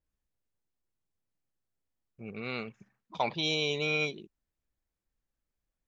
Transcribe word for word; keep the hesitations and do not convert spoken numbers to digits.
อืมของพี่นี่